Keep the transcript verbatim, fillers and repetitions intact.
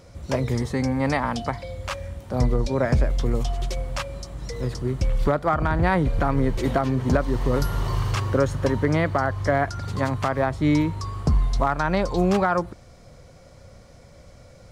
Lek nggawe sing ngene anpeh. Tonggoku resek bolo. Wis kuwi. Buat warnanya hitam hitam gilap ya, Bol. Terus strippingnya pakai yang variasi warnanya ungu karo